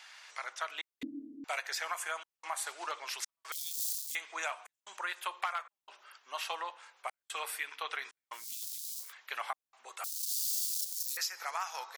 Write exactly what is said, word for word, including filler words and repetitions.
para estar libre, para que sea una ciudad mucho más segura, con sus bien cuidados. Es un proyecto para todos, no solo para esos ciento treinta mil y pico que nos han votado. Ese trabajo que